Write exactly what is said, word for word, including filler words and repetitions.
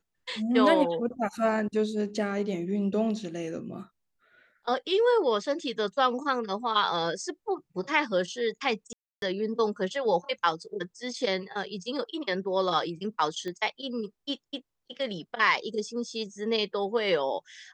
嗯，那你不就打算就是加一点运动之类的吗？呃，因为我身体的状况的话，呃，是不不太合适太激烈的运动，可是我会保持我之前，呃，已经有一年多了，已经保持在一一一一个礼拜、一个星期之内都会有